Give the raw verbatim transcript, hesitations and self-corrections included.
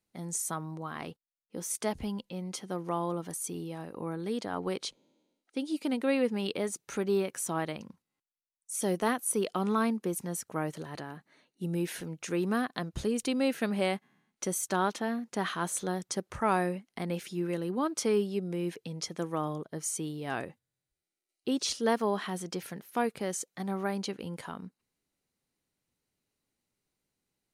in some way. You're stepping into the role of a C E O or a leader, which I think you can agree with me is pretty exciting. So that's the online business growth ladder. You move from dreamer, and please do move from here, to starter, to hustler, to pro, and if you really want to, you move into the role of C E O. Each level has a different focus and a range of income.